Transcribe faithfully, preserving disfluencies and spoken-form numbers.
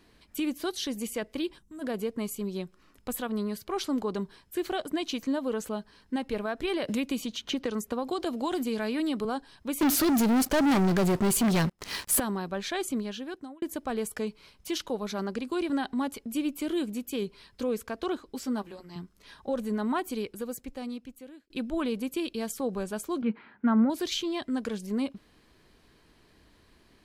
девятьсот шестьдесят три многодетные семьи. По сравнению с прошлым годом цифра значительно выросла. На первое апреля две тысячи четырнадцатого года в городе и районе была восемьсот девяносто одна многодетная семья. Самая большая семья живет на улице Полесской. Тишкова Жанна Григорьевна – мать девятерых детей, трое из которых усыновленные. Орденом матери за воспитание пятерых и более детей и особые заслуги на Мозырщине награждены